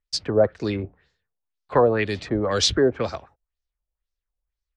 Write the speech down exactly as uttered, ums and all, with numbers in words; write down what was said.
directly correlated to our spiritual health.